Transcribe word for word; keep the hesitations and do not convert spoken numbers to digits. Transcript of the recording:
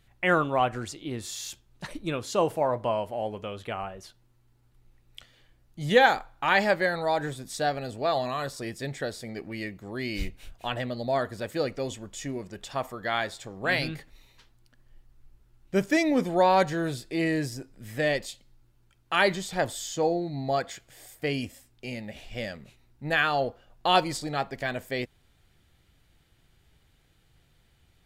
Aaron Rodgers is, you know, so far above all of those guys. Yeah, I have Aaron Rodgers at seven as well, and honestly, it's interesting that we agree on him and Lamar because I feel like those were two of the tougher guys to rank. Mm-hmm. The thing with Rodgers is that I just have so much faith in him. Now, obviously not the kind of faith